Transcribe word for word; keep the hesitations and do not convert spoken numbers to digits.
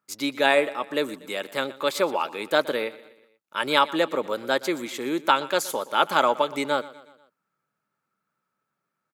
P H D guide आपल्या विद्यार्थ्यांक कशे वागयतात रे, आनी आपल्या प्रबंधाचे विशयूय तांकां स्वता थारावपाक दिनात.